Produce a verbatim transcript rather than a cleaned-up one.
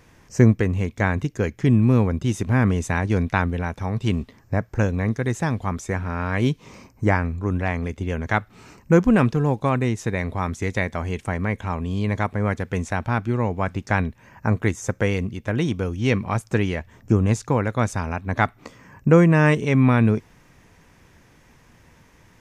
ซึ่งเป็นเหตุการณ์ที่เกิดขึ้นเมื่อวันที่สิบห้าเมษายนตามเวลาท้องถิ่นและเพลิงนั้นก็ได้สร้างความเสียหายอย่างรุนแรงเลยทีเดียวนะครับโดยผู้นำทั่วโลกก็ได้แสดงความเสียใจต่อเหตุไฟไหม้คราวนี้นะครับไม่ว่าจะเป็นสหภาพยุโรปวาติกันอังกฤษสเปนอิตาลีเบลเยียมออสเตรียยูเนสโกและก็สหรัฐนะครับโดยนายเอ็มมานู